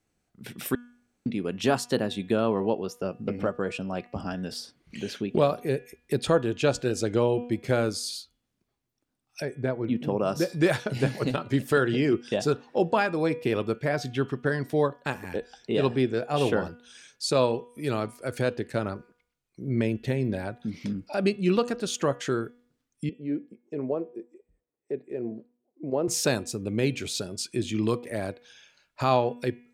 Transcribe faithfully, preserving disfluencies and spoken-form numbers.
free? Do you adjust it as you go, or what was the, the mm-hmm. preparation like behind this this week? Well, it, it's hard to adjust it as I go because I, that would you told us that, that, that would not be fair to you. yeah. So, oh, by the way, Caleb, the passage you're preparing for, uh-uh, it, yeah. it'll be the other sure. one. So, you know, I've I've had to kind of maintain that. Mm-hmm. I mean, you look at the structure. You, you in one it, in one sense, in the major sense, is you look at how a